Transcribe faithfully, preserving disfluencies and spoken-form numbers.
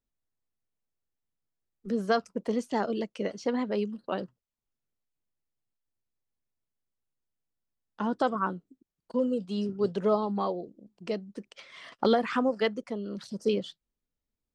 بالضبط، كنت لسه هاقول لك كده، شبه بيومي فؤاد. آه طبعًا، كوميدي ودراما وبجد ك الله يرحمه بجد كان خطير.